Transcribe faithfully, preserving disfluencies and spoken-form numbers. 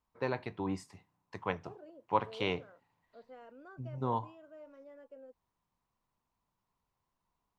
de la que tuviste, te cuento. Horrible. Porque O sea, no, que a no, partir de mañana que no